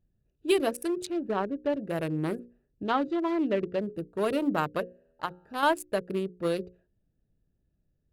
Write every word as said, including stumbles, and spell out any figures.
یہِ رسم چھےٚ زِیٛادٕ تر گَرَن منٛز نوجوان لڑکَن تہٕ کورِٮ۪ن باپتھ اکھ خاص تقریٖب پٲٹھۍ۔